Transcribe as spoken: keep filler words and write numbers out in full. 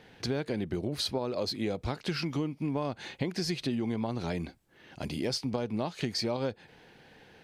Das Werk eine Berufswahl aus eher praktischen Gründen war, hängte sich der junge Mann rein. An die ersten beiden Nachkriegsjahre